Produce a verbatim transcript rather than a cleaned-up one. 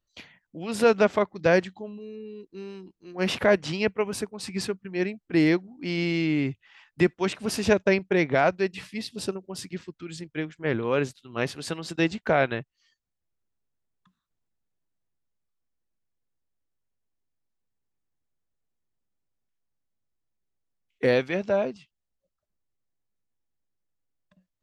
usa da faculdade como um, um, uma escadinha para você conseguir seu primeiro emprego e depois que você já está empregado, é difícil você não conseguir futuros empregos melhores e tudo mais se você não se dedicar, né? É verdade.